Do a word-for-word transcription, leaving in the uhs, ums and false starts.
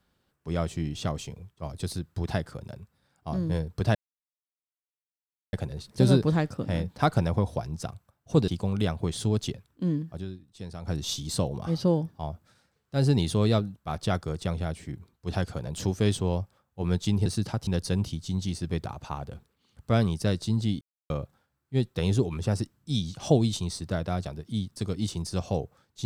不要去孝训哦，就是不太可能啊、嗯嗯，不太可能，就是不太可能，他可能会缓涨，或者提供量会缩减，嗯啊，就是建商开始惜售嘛，没错，哦，但是你说要把价格降下去，不太可能，除非说我们今天是他听的整体经济是被打趴的，不然你在经济呃，因为等于是我们现在是疫后疫情时代，大家讲的疫这个疫情之后。